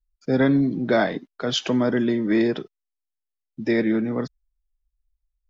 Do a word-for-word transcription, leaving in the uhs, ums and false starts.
Serengai customarily wear their universal